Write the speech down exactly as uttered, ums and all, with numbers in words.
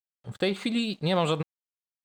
W tej chwili nie mam żadnego